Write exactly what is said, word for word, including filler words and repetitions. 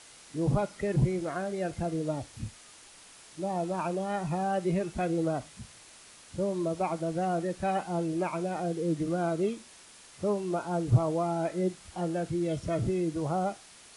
يفكر في معاني الكلمات، ما معنى هذه الكلمات، ثم بعد ذلك المعنى الإجمالي، ثم الفوائد التي يستفيدها